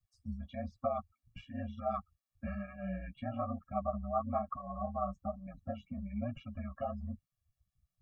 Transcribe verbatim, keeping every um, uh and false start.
zwycięstwa przyjeżdża yy, ciężarówka, bardzo ładna, kolorowa, z Starym Miasteczkiem i my przy tej okazji